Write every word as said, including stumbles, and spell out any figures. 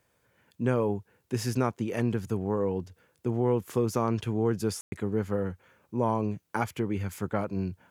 No, this is not the end of the world. The world flows on towards us like a river, long after we have forgotten